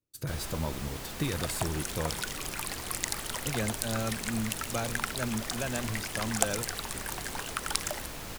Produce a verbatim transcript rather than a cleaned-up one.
Ezt a magnót. Tiéd a szó, Viktor. Igen, bár nem, le nem húztam, de